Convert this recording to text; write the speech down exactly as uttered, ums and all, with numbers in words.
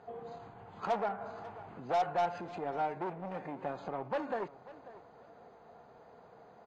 خدا ذات داسې چې هغه ډېر مینه کوي تاسو سره. بل دا